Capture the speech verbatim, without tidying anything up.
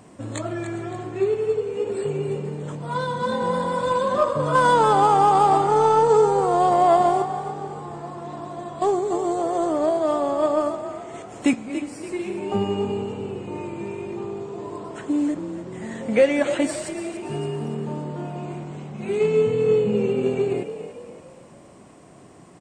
قال يحس